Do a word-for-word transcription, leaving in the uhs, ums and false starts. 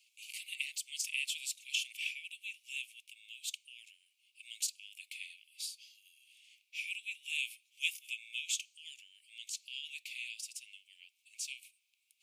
He kind of wants to answer this question of how do we live with the most order amongst all the chaos? How do we live with the most order amongst all the chaos that's in the world? And so